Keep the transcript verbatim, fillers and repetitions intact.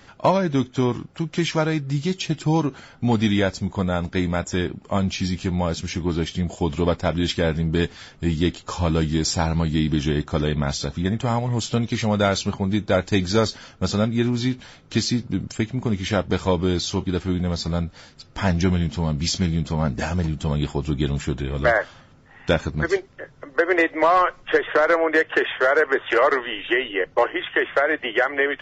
آقای دکتر تو کشورهای دیگه چطور مدیریت میکنن قیمت آن چیزی که ما اسمشو گذاشتیم خودرو و تبدیلش کردیم به یک کالای سرمایه‌ای به جای کالای مصرفی؟ یعنی تو همون هوستونی که شما درس میخوندید در تگزاس مثلا یه روزی کسی فکر میکنه که شب بخوابه صبح یه دفعه ببینه مثلا پنجاه میلیون تومان، بیست میلیون تومان، ده میلیون تومان یه خودرو گرون شده. حالا در خدمت. ببین ببینید ما کشورمون یک کشور بسیار ویژه‌ایه، با هیچ کشور دیگه هم نمیتونیم